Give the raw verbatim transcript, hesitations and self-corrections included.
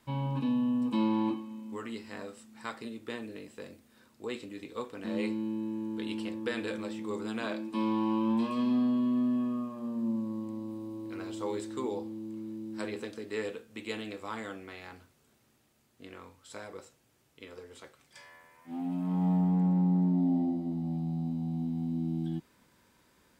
Where do you have, how can you bend anything? Well, you can do the open A, but you can't bend it unless you go over the net. And that's always cool. How do you think they did beginning of Iron Man? You know, Sabbath. You know, they're just like...